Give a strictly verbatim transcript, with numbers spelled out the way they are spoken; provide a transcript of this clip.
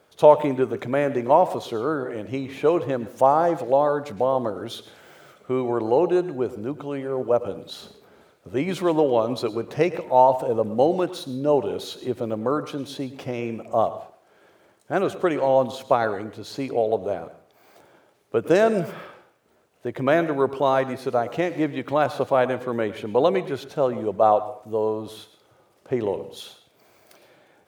talking to the commanding officer, and he showed him five large bombers who were loaded with nuclear weapons. These were the ones that would take off at a moment's notice if an emergency came up. And it was pretty awe-inspiring to see all of that. But then the commander replied, he said, I can't give you classified information, but let me just tell you about those payloads.